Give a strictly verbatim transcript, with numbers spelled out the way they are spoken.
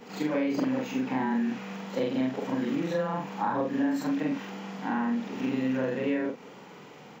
two ways in which you can take input from the user. I hope you learned something, and if you did enjoy the video,